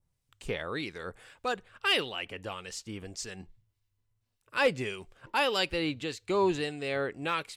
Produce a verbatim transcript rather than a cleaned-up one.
care either, but I like Adonis Stevenson. I do. I like that he just goes in there, knocks